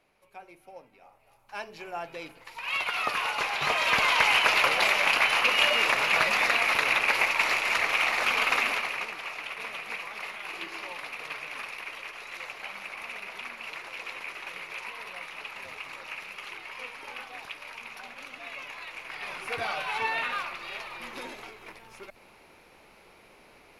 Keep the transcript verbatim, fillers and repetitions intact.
California, Angela Davis. Sit down. Sit down.